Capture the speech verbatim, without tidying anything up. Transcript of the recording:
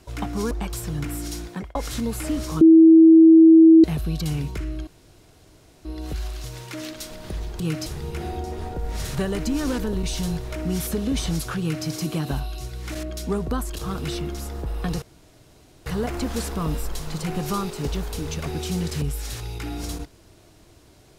Operate excellence and optimal seat quality every day. The Ladia revolution means solutions created together, robust partnerships, and a collective response to take advantage of future opportunities.